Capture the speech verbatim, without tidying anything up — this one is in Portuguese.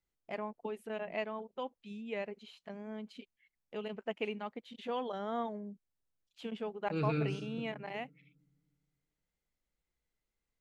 Era uma coisa, era uma utopia, era distante. Eu lembro daquele Nokia tijolão, tinha um jogo da Uhum. cobrinha, né?